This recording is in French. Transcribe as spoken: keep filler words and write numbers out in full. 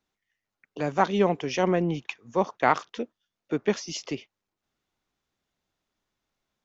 La variante germanique Workhard peut persister.